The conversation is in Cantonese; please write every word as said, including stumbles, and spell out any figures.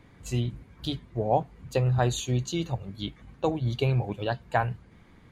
字，結果淨係樹枝同葉都已經冇咗一根